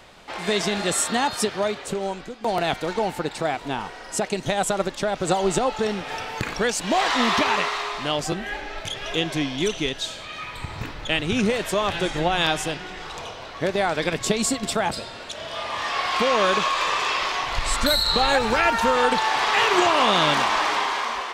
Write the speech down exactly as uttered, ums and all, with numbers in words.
Vision just snaps it right to him. Good going after. They're going for the trap now. Second pass out of a trap is always open. Chris Martin got it. Nelson into Jukic, and he hits off the glass. And here they are. They're going to chase it and trap it. Ford stripped by Radford and one.